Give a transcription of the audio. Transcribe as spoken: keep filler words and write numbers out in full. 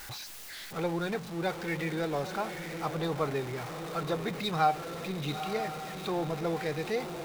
मतलब उन्होंने पूरा क्रेडिट या लॉस का अपने ऊपर ले लिया। और जब भी टीम हार टीम जीतती है तो मतलब वो कहते थे